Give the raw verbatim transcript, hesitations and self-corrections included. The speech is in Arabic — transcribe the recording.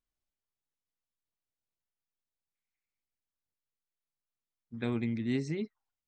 دوري إنجليزي.